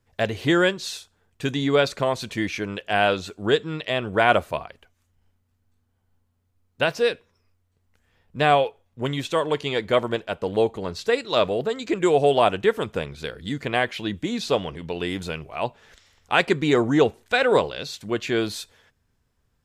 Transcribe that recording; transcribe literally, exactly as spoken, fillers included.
adherence to the U S Constitution as written and ratified. That's it. Now, when you start looking at government at the local and state level, then you can do a whole lot of different things there. You can actually be someone who believes in, well, I could be a real federalist, which is